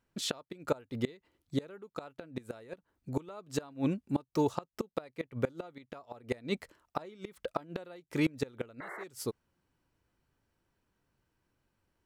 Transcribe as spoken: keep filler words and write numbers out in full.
Shopping ಕಾರ್ಟಿಗೆ ಎರಡು carton desire gulab jamun ಮತ್ತು ಹತ್ತು ಪ್ಯಾಕೆಟ್ ಬೆಲ್ಲ Vita organic I lift under eye cream ಜೆಲ್ಗಳನ್ನು ಸೇರಿಸು.